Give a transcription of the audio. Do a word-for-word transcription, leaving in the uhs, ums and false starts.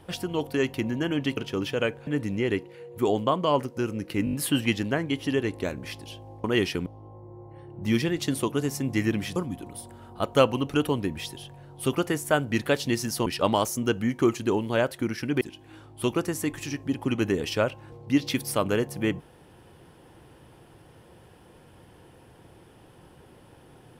ulaştığı noktaya kendinden önce çalışarak, ne dinleyerek ve ondan da aldıklarını kendi süzgecinden geçirerek gelmiştir. Ona yaşamı. Diyojen için Sokrates'in delirmiş diyor muydunuz? Hatta bunu Platon demiştir. Sokrates'ten birkaç nesil sonraymış ama aslında büyük ölçüde onun hayat görüşünü belirtir. Sokrates ise küçücük bir kulübede yaşar, bir çift sandalet ve